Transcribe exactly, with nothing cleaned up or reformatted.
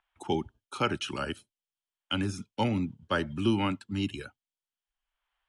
quote, cottage life and is owned by Bluant Media.